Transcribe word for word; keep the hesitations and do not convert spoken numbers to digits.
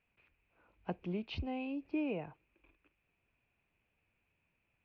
Отличная идея!